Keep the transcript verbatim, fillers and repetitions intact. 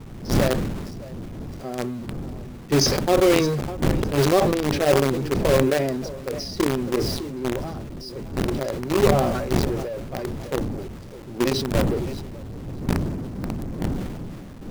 said um, is hovering, is not only traveling to foreign lands, but seeing with new eyes. Uh, new eyes with a bipolar vision.